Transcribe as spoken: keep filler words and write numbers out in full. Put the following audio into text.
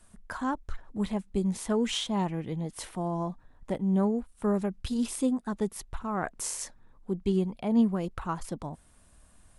cup would have been so shattered in its fall that no further piecing of its parts would be in any way possible.